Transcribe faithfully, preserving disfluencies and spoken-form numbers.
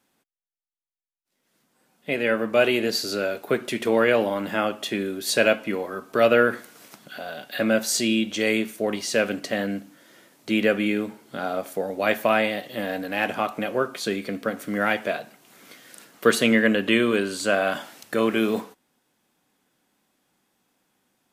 Hey there everybody, this is a quick tutorial on how to set up your Brother uh, M F C J forty-seven ten D W uh, for Wi-Fi and an ad hoc network so you can print from your iPad. First thing you're going to do is uh, go to